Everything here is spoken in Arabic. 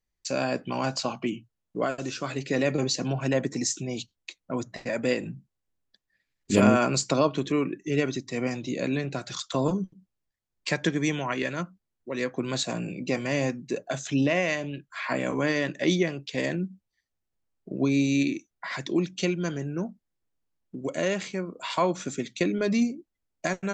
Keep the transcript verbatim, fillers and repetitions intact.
قاعد مع واحد صاحبي وقعد يشرح لي كده لعبه بيسموها لعبه السنيك او التعبان. جميل. فانا استغربت قلت له ايه لعبه التعبان دي؟ قال لي انت هتختار كاتيجوري معينه، وليكن مثلا جماد، افلام، حيوان، ايا كان، وهتقول كلمه منه، واخر حرف في الكلمه دي انا